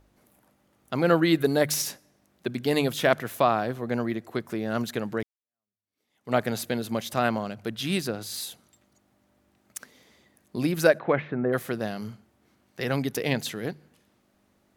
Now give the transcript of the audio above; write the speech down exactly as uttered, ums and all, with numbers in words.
I'm going to read the next, the beginning of chapter five. We're going to read it quickly, and I'm just going to break it. We're not going to spend as much time on it. But Jesus leaves that question there for them. They don't get to answer it.